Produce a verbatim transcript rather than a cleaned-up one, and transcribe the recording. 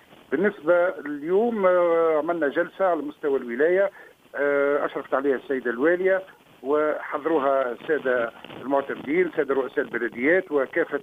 بالنسبة اليوم عملنا جلسة على مستوى الولاية أشرفت عليها السيدة الوالية وحضروها السادة المعتمدين، السادة رؤساء البلديات وكافة